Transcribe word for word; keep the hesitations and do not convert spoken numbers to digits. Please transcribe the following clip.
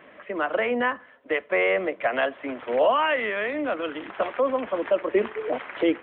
Máxima reina de P M Canal cinco. ¡Ay, venga, Lolita! Todos vamos a votar por ti. Sí.